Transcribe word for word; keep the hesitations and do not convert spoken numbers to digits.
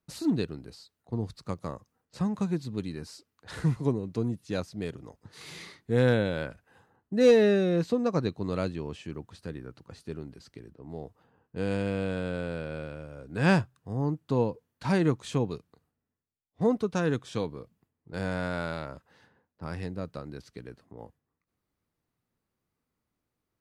住んでるんです。このふつかかん。さんかげつぶりです。この土日休めるの。えー、で、その中でこのラジオを収録したりだとかしてるんですけれども、えー、ね、ほんと、体力勝負。ほんと体力勝負。えー、大変だったんですけれども。